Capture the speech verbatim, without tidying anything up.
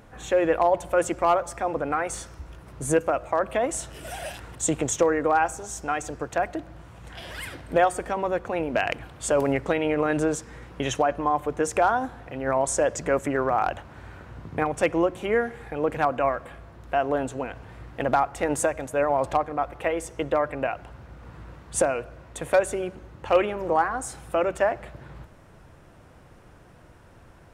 show you that all Tifosi products come with a nice zip-up hard case, so you can store your glasses nice and protected. They also come with a cleaning bag, so when you're cleaning your lenses, you just wipe them off with this guy, and you're all set to go for your ride. Now we'll take a look here and look at how dark that lens went. In about ten seconds there, while I was talking about the case, it darkened up. So Tifosi Podium Glass Phototech